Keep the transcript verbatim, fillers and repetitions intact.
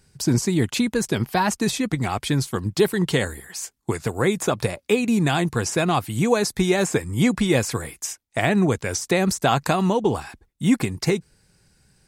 and see your cheapest and fastest shipping options from different carriers. With rates up to eighty-nine percent off U S P S and U P S rates. And with the Stamps dot com mobile app, you can take